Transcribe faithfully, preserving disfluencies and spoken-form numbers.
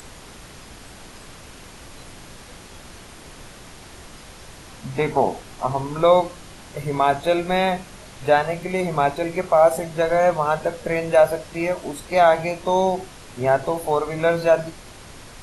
देखो, हम लोग हिमाचल में जाने के लिए हिमाचल के पास एक जगह है, वहां तक ट्रेन जा सकती है। उसके आगे तो या तो फोर व्हीलर जाती